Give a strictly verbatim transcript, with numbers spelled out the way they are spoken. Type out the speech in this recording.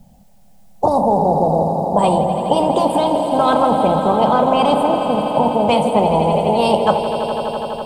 ओहो हो हो हो भाई, इनके फ्रेंड्स नॉर्मल फ्रेंड्स हो गए और मेरे फ्रेंड्स बेस्ट फ्रेंड हो गए ये अब